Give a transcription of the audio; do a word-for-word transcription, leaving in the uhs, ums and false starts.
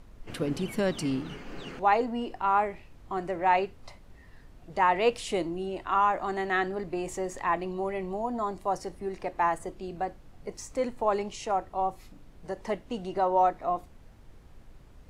twenty thirty. While we are on the right direction, we are on an annual basis adding more and more non-fossil fuel capacity, but it's still falling short of the thirty gigawatt of